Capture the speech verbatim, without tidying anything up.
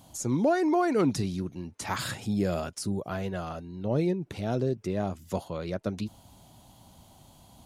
Moin Moin und guten Tag hier zu einer neuen Perle der Woche. Ihr habt am Dienstag